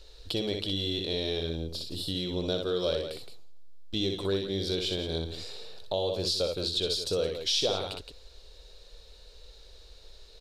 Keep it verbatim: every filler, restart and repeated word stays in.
gimmicky, and he will never like be a great musician, and all of his stuff is just to like shock